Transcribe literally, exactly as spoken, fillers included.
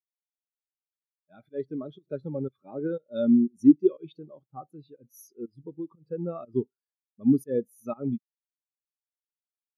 Ja, vielleicht im Anschluss gleich nochmal eine Frage. Ähm, seht ihr euch denn auch tatsächlich als äh, Super Bowl-Contender? Also man muss ja jetzt sagen, wie